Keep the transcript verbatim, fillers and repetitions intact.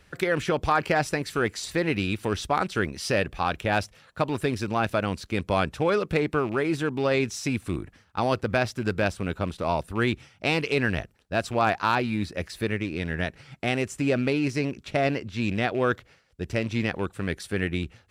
Mark Arum Show podcast. Thanks for Xfinity for sponsoring said podcast. A couple of things in life I don't skimp on. Toilet paper, razor blades, seafood. I want the best of the best when it comes to all three. And internet. That's why I use Xfinity Internet. And it's the amazing ten G network, the ten G network from Xfinity.